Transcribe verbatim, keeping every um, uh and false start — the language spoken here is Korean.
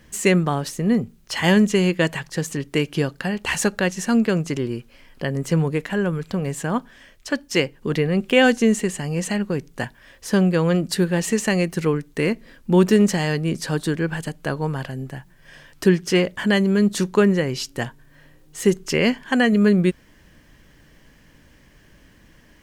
샘 마우스는 자연재해가 닥쳤을 때 기억할 다섯 가지 성경진리라는 제목의 칼럼을 통해서 첫째, 우리는 깨어진 세상에 살고 있다. 성경은 죄가 세상에 들어올 때 모든 자연이 저주를 받았다고 말한다. 둘째, 하나님은 주권자이시다. 셋째, 하나님은 믿